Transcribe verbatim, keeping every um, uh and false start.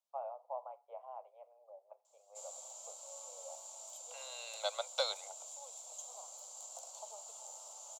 พอพอมาเกียร์ห้าอะไรเงี้ยมันเหมือนมันจริงเลยแบบฝึกเลยอืมเหมือนมันตื่น